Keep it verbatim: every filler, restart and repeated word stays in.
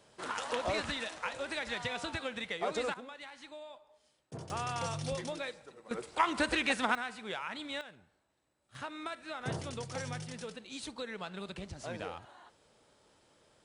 어떻게 해서 이래? 아, 어떻게 하시냐? 제가 선택을 드릴게요. 아, 여기서 저는... 한마디 하시고, 아, 뭐, 뭔가 꽝 터뜨리겠으면 하나 하시고요. 아니면 한마디도 안 하시고 녹화를 마치면서 어떤 이슈거리를 만드는 것도 괜찮습니다. 아니요.